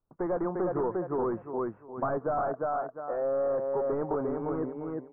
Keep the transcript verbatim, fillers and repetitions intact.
pegaria um Peugeot, Peugeot hoje, hoje, mas a, a, é, ficou bem bonito.